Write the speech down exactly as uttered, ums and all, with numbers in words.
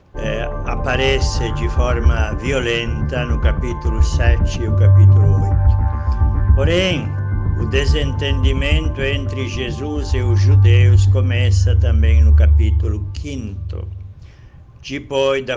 eh, aparece de forma violenta no capítulo sete e o capítulo oito. Porém, o desentendimento entre Jesus e os judeus começa também no capítulo quinto. Depois da